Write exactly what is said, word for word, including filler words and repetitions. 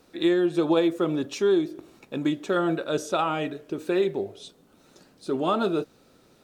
ears away from the truth and be turned aside to fables. So one of the